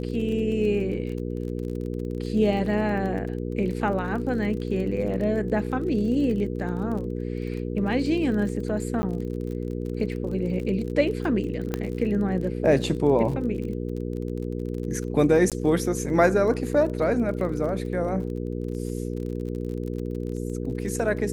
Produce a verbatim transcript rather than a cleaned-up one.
que, que era... Ele falava, né, que ele era da família e tal. Imagina a situação. Porque, tipo, ele, ele tem família, né? Que ele não é da família. É, tipo, ó, tem família. Quando é exposto assim... Mas ela que foi atrás, né, pra avisar, acho que ela... O que será que